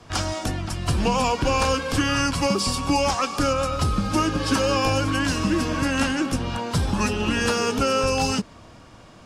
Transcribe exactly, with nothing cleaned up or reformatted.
ما باجي بس وعده مجاني كل انا